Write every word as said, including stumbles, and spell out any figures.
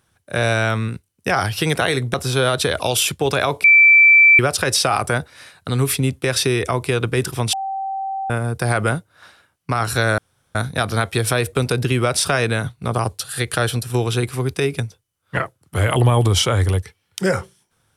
Um, ja, ging het eigenlijk dat ze had je als supporter elke keer wedstrijd zaten. En dan hoef je niet per se elke keer de betere van uh, te hebben. Maar uh, ja, dan heb je vijf punten uit drie wedstrijden. Nou, daar had Rick Kruijs van tevoren zeker voor getekend. Ja, wij allemaal dus eigenlijk. Ja.